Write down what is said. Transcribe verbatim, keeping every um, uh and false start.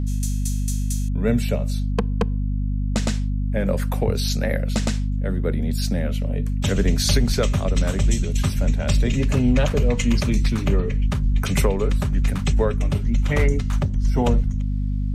rim shots, and of course snares. Everybody needs snares, right? Everything syncs up automatically, which is fantastic. You can map it obviously to your controllers. You can work on the decay, short,